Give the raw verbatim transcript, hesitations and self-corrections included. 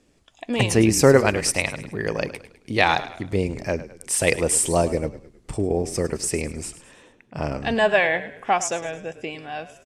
I mean, and so you sort of understand where you're like, yeah, you being a sightless slug in a pool sort of seems... Um, Another crossover of the theme of